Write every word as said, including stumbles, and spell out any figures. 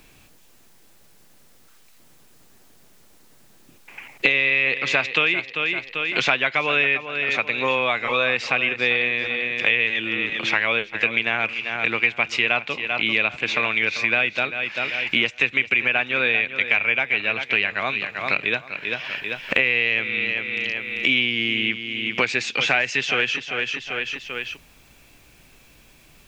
Eh, o sea, estoy, estoy, estoy, o sea, yo acabo de, o sea, tengo, acabo de salir de, el, o sea, acabo de terminar lo que es bachillerato y el acceso a la universidad y tal, y este es mi primer año de, de carrera, que ya lo estoy acabando, en realidad. Eh, y, pues es, o sea, es eso, es eso, es eso, es eso, es eso.